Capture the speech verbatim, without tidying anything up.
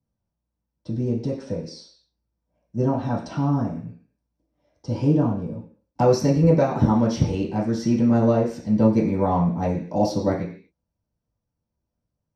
to be a dick face. They don't have time to hate on you. I was thinking about how much hate I've received in my life, and don't get me wrong, I also recognize